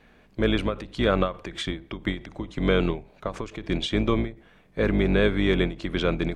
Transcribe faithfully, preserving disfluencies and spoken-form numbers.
Μελισματική ανάπτυξη του ποιητικού κειμένου καθώς και την σύντομη ερμηνεύει η ελληνική βυζαντινή